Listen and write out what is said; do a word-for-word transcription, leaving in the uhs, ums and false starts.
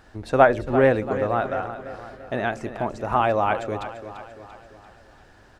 So that is really good, I like that. And it actually points to the highlights, which